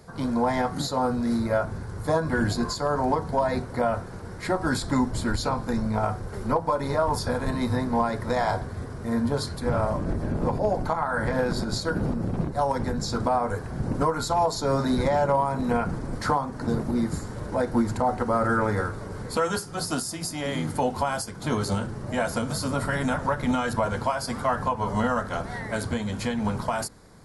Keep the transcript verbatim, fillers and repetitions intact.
Lamps on the uh, fenders, it sort of looked like uh, sugar scoops or something. Uh, nobody else had anything like that. And just uh, the whole car has a certain elegance about it. Notice also the add-on uh, trunk that we've, like we've talked about earlier. Sir, this this is C C A Full Classic too, isn't it? Yeah, so this is recognized by the Classic Car Club of America as being a genuine classic.